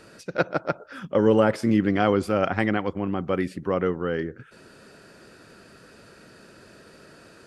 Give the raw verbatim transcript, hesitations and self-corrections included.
a relaxing evening. I was uh, hanging out with one of my buddies. He brought over a